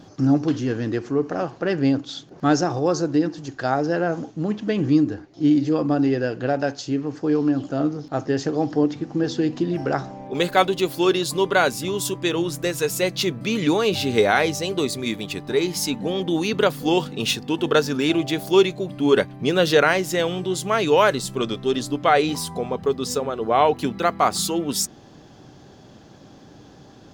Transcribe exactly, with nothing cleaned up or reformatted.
não podia vender flor para eventos, mas a rosa dentro de casa era muito bem-vinda e de uma maneira gradativa foi aumentando até chegar a um ponto que começou a equilibrar. O mercado de flores no Brasil superou os dezessete bilhões de reais em dois mil e vinte e três, segundo o Ibraflor, Instituto Brasileiro de Floricultura. Minas Gerais é um dos maiores produtores do país, com uma produção anual que ultrapassou os